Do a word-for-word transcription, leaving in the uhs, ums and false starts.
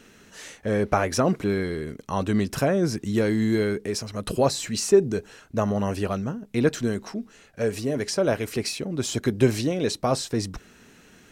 Euh, par exemple, euh, en deux mille treize, il y a eu euh, essentiellement trois suicides dans mon environnement. Et là, tout d'un coup, euh, vient avec ça la réflexion de ce que devient l'espace Facebook.